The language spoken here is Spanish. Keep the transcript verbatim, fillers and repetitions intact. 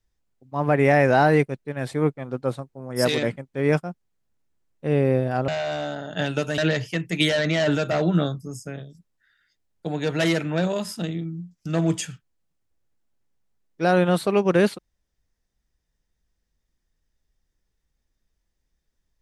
con más variedad de edades y cuestiones así, porque en el Dota son como ya pura Sí, gente vieja. Eh, a lo- en el Dota ya hay gente que ya venía del Dota uno, entonces como que players nuevos, hay no mucho. claro, y no solo por eso,